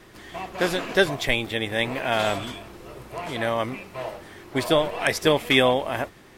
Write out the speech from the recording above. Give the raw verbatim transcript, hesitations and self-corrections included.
Doesn't doesn't change anything. Um, you know, I'm. We still. I still feel. Uh,